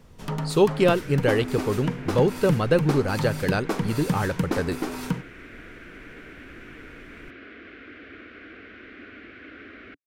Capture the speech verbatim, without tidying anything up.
சோக்யால் என்று அழைக்கப்படும் பௌத்த மதகுரு ராஜாக்களால் இது ஆளப்பட்டது.